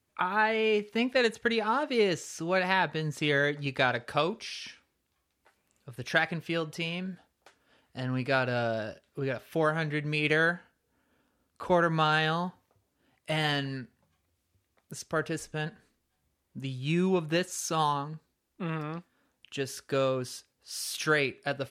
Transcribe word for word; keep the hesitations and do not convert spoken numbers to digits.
I think that it's pretty obvious what happens here. You got a coach of the track and field team, and we got a we got a four hundred meter, quarter mile, and this participant, the U of this song, mm-hmm. just goes straight at the